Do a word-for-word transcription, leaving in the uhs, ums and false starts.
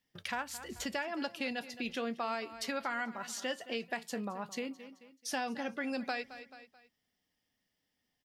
podcast. Today I'm lucky enough to be joined by two of our ambassadors, Yvette and Martin. So I'm going to bring them both